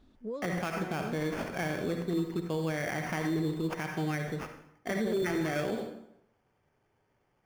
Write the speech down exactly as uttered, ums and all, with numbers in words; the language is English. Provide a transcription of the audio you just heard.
Well, I've talked about this uh, with many people where I've had many things happen where I just, everything I know